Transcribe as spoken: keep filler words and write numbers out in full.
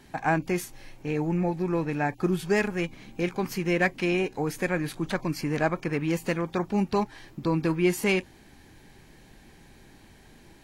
antes eh, un módulo de la Cruz Verde. Él considera que, o este radioescucha consideraba que debía estar otro punto donde hubiese